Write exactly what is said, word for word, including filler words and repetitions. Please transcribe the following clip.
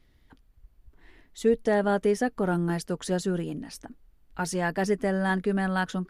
Syyttäjä vaatii sakkorangaistuksia syrjinnästä. Asiaa käsitellään Kymenlaakson